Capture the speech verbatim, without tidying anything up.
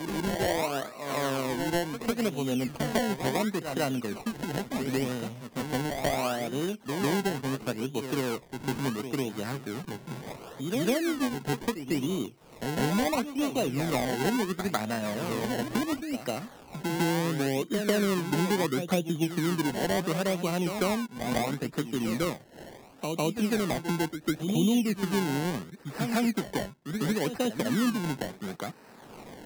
우리가 어, 이런 최근에 보면은 대관 조치라는 걸 실시를 했거든요. 공유가를 노후된 공유가를 못 들어 보시면 못 들어오게 하고 이런 대책들이 얼마나 수요가 있느냐 이런 얘기들이 많아요. 해보십니까? 음, 뭐 일단은 문제가 높아지고 국민들이 뭐라도 하라고 하니까 나온 대책들인데 어, 좀 전에 말씀드렸듯이 고농도 시기는 이상조건 우리가 어찌할 수 없는 부분이지 않습니까?